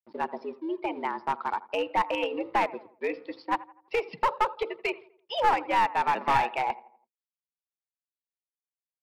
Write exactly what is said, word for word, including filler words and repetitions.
Sillä siis miten nämä sakarat? Ei tää ei, nyt tää ei pysy pystyssä. Siis se on oikeesti ihan jäätävän vaikee.